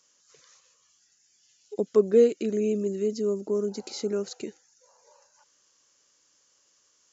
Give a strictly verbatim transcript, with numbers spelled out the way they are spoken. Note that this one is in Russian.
опг ильи медведева в городе киселевске